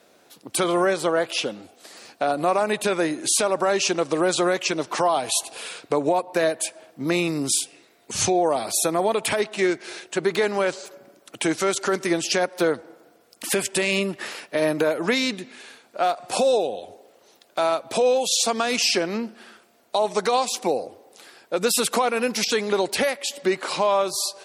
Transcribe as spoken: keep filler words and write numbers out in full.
to the resurrection. Uh, not only to the celebration of the resurrection of Christ, but what that means for us. And I want to take you to begin with to First Corinthians chapter fifteen and uh, read uh, Paul, uh, Paul's summation of the gospel. Uh, this is quite an interesting little text because